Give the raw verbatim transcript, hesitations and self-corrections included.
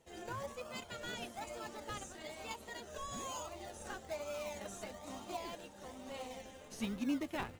Non si ferma mai, il prossimo a giocare potresti essere tu. Voglio sapere se tu vieni con me. Singing in the car.